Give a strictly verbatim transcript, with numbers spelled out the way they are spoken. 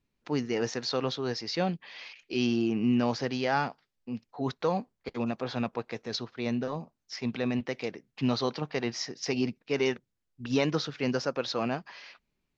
pues debe ser solo su decisión y no sería justo que una persona pues que esté sufriendo simplemente que nosotros querer se- seguir querer viendo sufriendo a esa persona